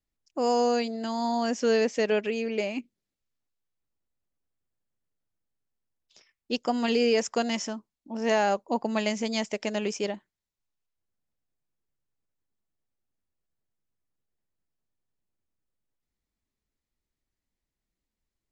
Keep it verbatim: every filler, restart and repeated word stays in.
Ay, no, eso debe ser horrible. ¿Y cómo lidias con eso? O sea, o cómo le enseñaste a que no lo hiciera.